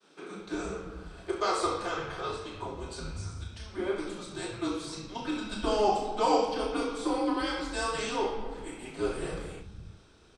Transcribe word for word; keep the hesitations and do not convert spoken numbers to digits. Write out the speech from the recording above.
But uh, if by some kind of cosmic coincidence, the two rabbits were standing up, looking at the dogs, the dog jumped up and saw the rabbits down the hill, and he got happy.